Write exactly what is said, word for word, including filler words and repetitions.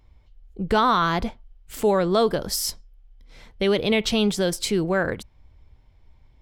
God for logos. They would interchange those two words.